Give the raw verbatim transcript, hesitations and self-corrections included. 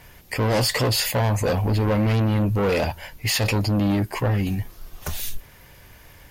Korotkov's father was a Romanian boyar who settled in the Ukraine.